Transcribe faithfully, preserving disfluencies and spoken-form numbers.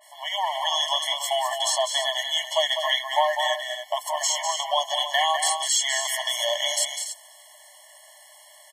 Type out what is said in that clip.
We were really looking forward to something that you played a great part in. Of course, you were the one that announced this year for the uh, A C S.